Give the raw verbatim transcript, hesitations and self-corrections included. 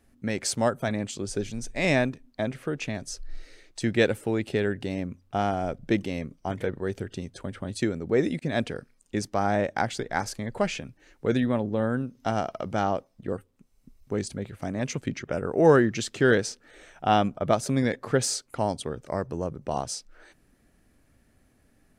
make smart financial decisions, and enter for a chance to get a fully catered game, uh, big game on February thirteenth, twenty twenty-two. And the way that you can enter is by actually asking a question, whether you want to learn uh, about your ways to make your financial future better, or you're just curious um, about something that Chris Collinsworth, our beloved boss,